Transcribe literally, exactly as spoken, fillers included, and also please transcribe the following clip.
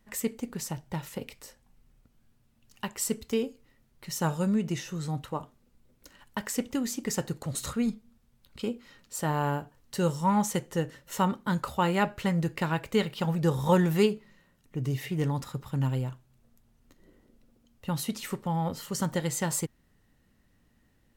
Accepter que ça t'affecte. Accepter que ça remue des choses en toi. Accepter aussi que ça te construit. Okay? Ça te rend cette femme incroyable, pleine de caractère et qui a envie de relever le défi de l'entrepreneuriat. Puis ensuite, il faut, faut s'intéresser à ses...